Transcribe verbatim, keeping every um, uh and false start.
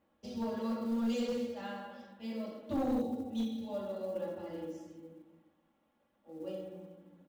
Tu olor molesta, pero tú ni tu olor aparece. O bueno,